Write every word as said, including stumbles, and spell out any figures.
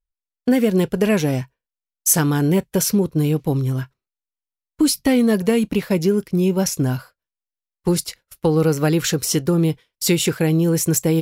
наверное, подражая. Сама Нетта смутно ее помнила. Пусть та иногда и приходила к ней во снах. Пусть в полуразвалившемся доме все еще хранилась настоящая